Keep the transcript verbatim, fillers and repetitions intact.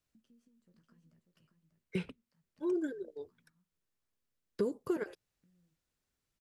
え、そうなの？どっから？